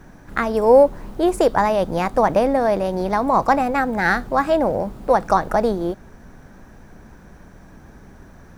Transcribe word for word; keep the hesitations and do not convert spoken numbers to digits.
อายุยี่สิบอะไรอย่างเงี้ยตรวจได้เลยอะไรอย่างนี้แล้วหมอก็แนะนำนะว่าให้หนูตรวจก่อนก็ดี